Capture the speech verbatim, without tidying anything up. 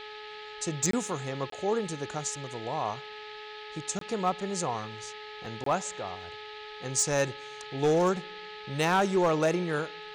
to do for him according to the custom of the law, he took him up in his arms and blessed God and said, Lord, now you are letting your